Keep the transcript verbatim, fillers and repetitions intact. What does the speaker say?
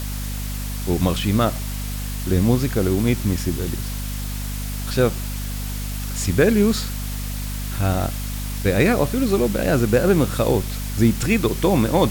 או מרשימה, למוזיקה לאומית מסיבליוס. עכשיו, סיבליוס, הבעיה, או אפילו זו לא בעיה, זה בעיה במרכאות. זה הטריד אותו מאוד,